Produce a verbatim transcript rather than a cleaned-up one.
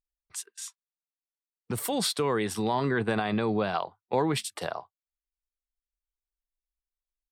The full story is longer than I know well or wish to tell.